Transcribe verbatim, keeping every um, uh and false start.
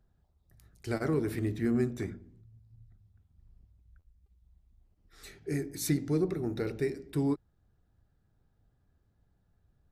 Claro, definitivamente. Eh, sí, puedo preguntarte, ¿tú